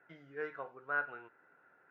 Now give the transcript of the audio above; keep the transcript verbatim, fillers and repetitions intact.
อีเฮ้ยขอบคุณมากมึง